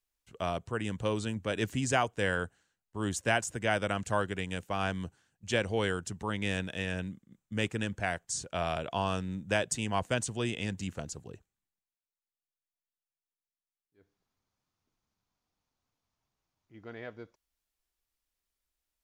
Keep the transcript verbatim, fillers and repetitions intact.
uh, pretty imposing. But if he's out there, Bruce, that's the guy that I'm targeting if I'm Jed Hoyer to bring in and make an impact uh, on that team offensively and defensively. You're going to have the